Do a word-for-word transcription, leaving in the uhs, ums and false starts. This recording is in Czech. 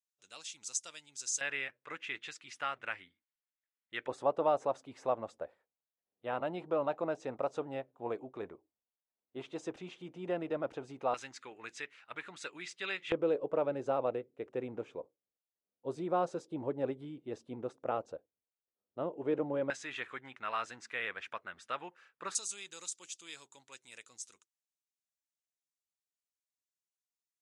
Dalším zastavením ze série Proč je český stát drahý je po svatováclavských slavnostech. Já na nich byl nakonec jen pracovně kvůli úklidu. Ještě si příští týden jdeme převzít Lázeňskou ulici, abychom se ujistili, že byly opraveny závady, ke kterým došlo. Ozývá se s tím hodně lidí, je s tím dost práce. No, uvědomujeme si, že chodník na Lázeňské je ve špatném stavu, prosazují do rozpočtu jeho kompletní rekonstrukci.